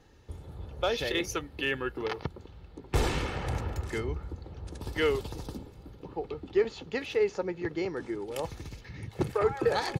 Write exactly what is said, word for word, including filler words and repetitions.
Nice chase some gamer glue. Goo? Goo. Give, give Shay some of your gamer goo, Will. Pro tip.